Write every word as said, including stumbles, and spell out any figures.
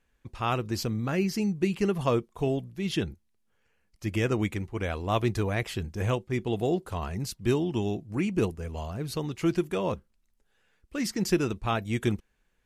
part of this amazing beacon of hope called Vision. Together we can put our love into action to help people of all kinds build or rebuild their lives on the truth of God. Please consider the part you can